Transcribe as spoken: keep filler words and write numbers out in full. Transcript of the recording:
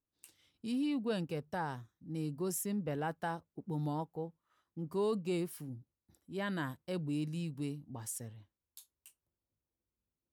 Ihu igwe nke taa na-egosi mbelata okpomọkụ nke oge efu yana egbe eluigwe gbasara.